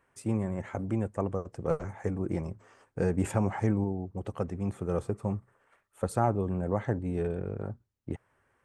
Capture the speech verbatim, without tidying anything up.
يعني حابين الطلبة تبقى حلو، يعني آه، بيفهموا حلو ومتقدمين في دراستهم، فساعدوا ان الواحد ي-